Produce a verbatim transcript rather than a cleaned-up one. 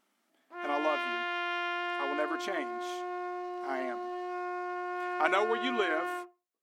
And I love you. I will never change. I am. I know where you live.